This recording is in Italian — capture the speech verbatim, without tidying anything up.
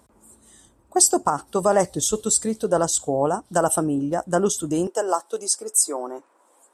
Questo patto va letto e sottoscritto dalla scuola, dalla famiglia, dallo studente all'atto di iscrizione.